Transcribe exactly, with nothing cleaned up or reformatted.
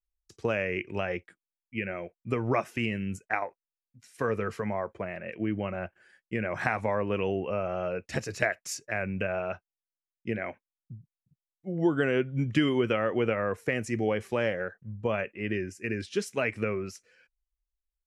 play like, you know, the ruffians out further from our planet. We want to, you know, have our little uh, tete-a-tete, and uh, you know, we're gonna do it with our with our fancy boy flair. But it is it is just like those